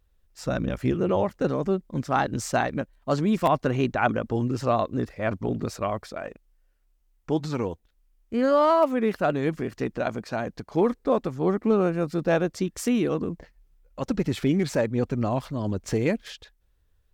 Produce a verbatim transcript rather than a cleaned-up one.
Das sagen wir an vielen Orten, oder? Und zweitens sagt man, also mein Vater hätte auch den Bundesrat nicht Herr Bundesrat gesagt. Bundesrat? Ja, vielleicht auch nicht. Vielleicht hätte er einfach gesagt, der Kurt oder der Vogler, das war ja zu dieser Zeit gewesen, oder? Oder bei den Schwingern sagt man ja den Nachnamen zuerst.